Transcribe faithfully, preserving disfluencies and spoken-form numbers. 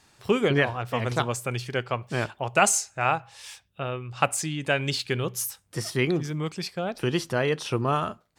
prügeln ja, auch einfach, ja, wenn klar. sowas dann nicht wiederkommt. Ja. Auch das, ja, ähm, hat sie dann nicht genutzt. Deswegen diese Möglichkeit. Würde ich da jetzt schon mal